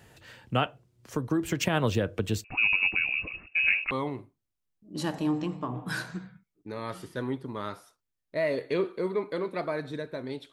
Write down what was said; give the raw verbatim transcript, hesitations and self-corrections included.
Not for groups or channels yet, but just... Bom. Já tem um tempão. Nossa, isso é muito massa. É, eu, eu, não, eu não trabalho diretamente